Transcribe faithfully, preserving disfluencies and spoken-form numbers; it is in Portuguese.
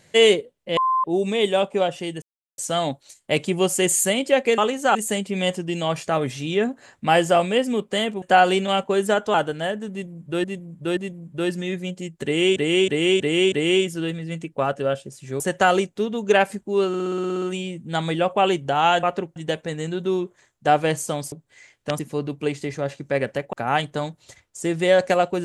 É, o melhor que eu achei dessa ação é que você sente aquele sentimento de nostalgia, mas ao mesmo tempo tá ali numa coisa atuada, né? De, de, de, de, de dois mil e vinte e três, dois mil e vinte e quatro, eu acho esse jogo. Você tá ali tudo gráfico ali na melhor qualidade, quatro K, dependendo do, da versão. Então, se for do PlayStation, eu acho que pega até quatro K. Então, você vê aquela coisa